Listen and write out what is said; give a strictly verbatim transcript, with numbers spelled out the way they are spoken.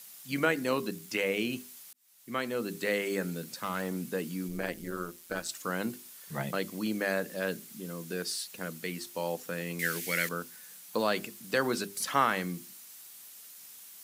you might know the day, you might know the day and the time that you met your best friend. Right. Like we met at, you know, this kind of baseball thing or whatever. But like there was a time